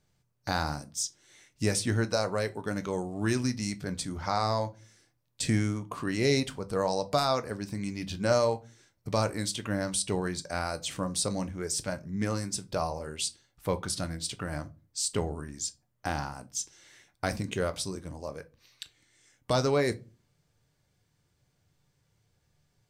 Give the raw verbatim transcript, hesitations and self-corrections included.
ads. Yes, you heard that right. We're going to go really deep into how to create, what they're all about, everything you need to know about Instagram Stories ads from someone who has spent millions of dollars focused on Instagram Stories ads. I think you're absolutely going to love it. By the way,